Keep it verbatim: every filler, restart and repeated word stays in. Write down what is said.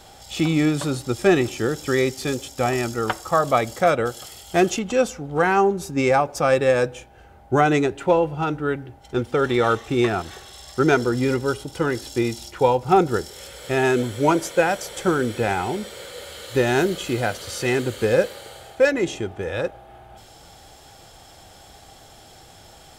She uses the finisher, three eighths inch diameter carbide cutter, and she just rounds the outside edge running at twelve thirty R P M. Remember, universal turning speed's twelve hundred. And once that's turned down, then she has to sand a bit, finish a bit,